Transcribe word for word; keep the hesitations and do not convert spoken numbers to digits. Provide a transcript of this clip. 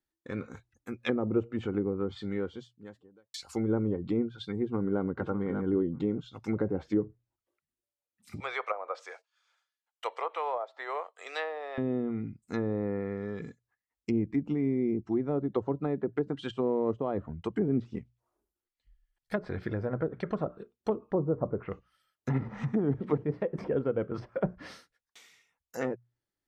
ένα, ένα μπρος πίσω λίγο εδώ στις σημειώσεις. Μιας και εντάξει, αφού μιλάμε για games, θα συνεχίσουμε να μιλάμε κατά μία έννοια λίγο για games, να πούμε κάτι αστείο. Πούμε δύο πράγματα αστεία. Το πρώτο αστείο είναι ε, οι τίτλοι που είδα ότι το Fortnite επέστρεψε στο, στο iPhone, το οποίο δεν ισχύει. Κάτσε ρε φίλε, δεν επέ... και πώς, θα... πώς, πώς δεν θα παίξω. Πώς δεν έπαιζα. Ε,